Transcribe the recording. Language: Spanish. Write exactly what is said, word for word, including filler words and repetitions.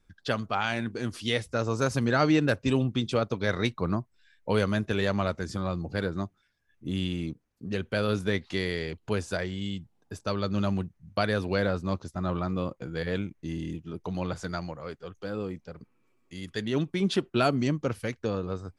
champán, en, en fiestas, o sea, se miraba bien de a tiro un pinche vato que es rico, ¿no? Obviamente le llama la atención a las mujeres, ¿no? Y, y el pedo es de que, pues ahí está hablando una, varias güeras, ¿no? Que están hablando de él y cómo las enamoró y todo el pedo. Y, y tenía un pinche plan bien perfecto. Las,